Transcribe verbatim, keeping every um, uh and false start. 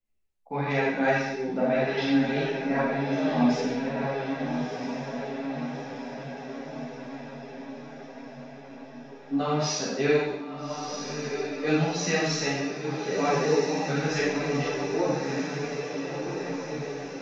correr atrás do, da meta de ninguém é apenas a nossa. Nossa, eu, eu não sei ao certo, porque eu, eu, eu, eu, eu, eu, eu, eu, eu, eu,